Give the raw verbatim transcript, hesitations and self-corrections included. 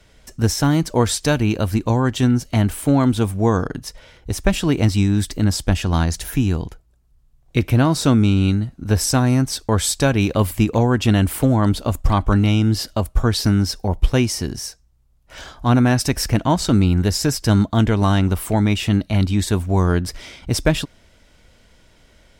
the science or study of the origins and forms of words, especially as used in a specialized field. It can also mean the science or study of the origin and forms of proper names of persons or places. Onomastics can also mean the system underlying the formation and use of words, especially